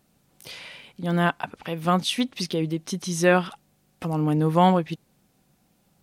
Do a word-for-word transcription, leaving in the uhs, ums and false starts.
Il y en a à peu près vingt-huit, puisqu'il y a eu des petits teasers pendant le mois de novembre, et puis